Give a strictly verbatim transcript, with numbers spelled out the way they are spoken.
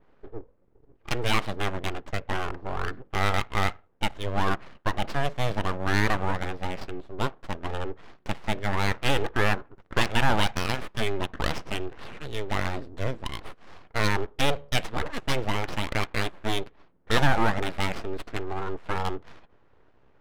some gas is never going to tick on for, uh, uh, if you will. But the truth is that a lot of organizations look to them to figure out, and are quite literally asking the question, how do you guys do this? Um, and it's one of the things actually I, I think other organizations can learn from.